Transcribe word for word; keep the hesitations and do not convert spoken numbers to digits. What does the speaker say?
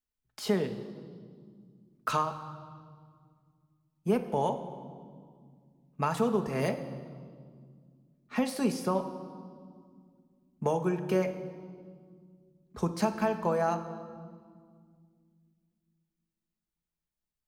칠. 가. 예뻐? 마셔도 돼? 할 수 있어? 먹을게. 도착할 거야.